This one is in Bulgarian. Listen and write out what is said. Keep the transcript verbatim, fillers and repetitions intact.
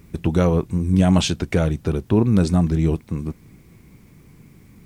Тогава нямаше така литература, не знам дали